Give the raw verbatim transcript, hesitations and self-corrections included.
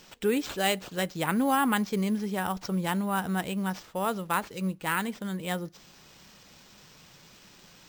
durch seit, seit Januar. Manche nehmen sich ja auch zum Januar immer irgendwas vor. So war es irgendwie gar nicht, sondern eher so